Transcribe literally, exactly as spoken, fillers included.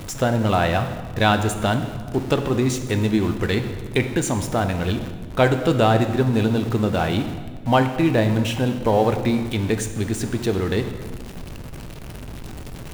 സംസ്ഥാനങ്ങളായ രാജസ്ഥാൻ, ഉത്തർപ്രദേശ് എന്നിവയുൾപ്പെടെ എട്ട് സംസ്ഥാനങ്ങളിൽ കടുത്ത ദാരിദ്ര്യം നിലനിൽക്കുന്നതായി മൾട്ടി ഡൈമെൻഷണൽ പോവർട്ടി ഇൻഡെക്സ് വികസിപ്പിച്ചവരുടെ